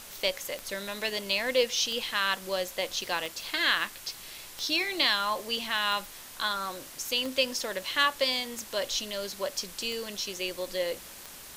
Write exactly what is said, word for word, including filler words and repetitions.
fix it. So remember, the narrative she had was that she got attacked. Here now we have um, same thing sort of happens, but she knows what to do and she's able to